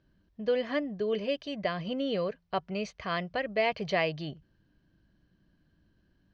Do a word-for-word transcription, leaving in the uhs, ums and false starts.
दुल्हन दूल्हे की दाहिनी ओर अपने स्थान पर बैठ जाएगी।